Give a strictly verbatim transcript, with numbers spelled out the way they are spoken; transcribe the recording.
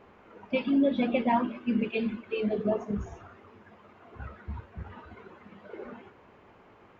Taking the jacket out, he began to clean the glasses.